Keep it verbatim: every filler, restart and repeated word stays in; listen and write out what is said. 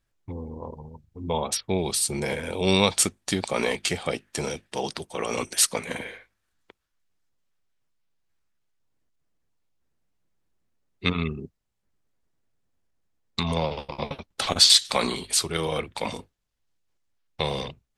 うん、まあ、そうですね。音圧っていうかね、気配ってのはやっぱ音からなんですかね。うん。まあ、確かに、それはあるかも。うん。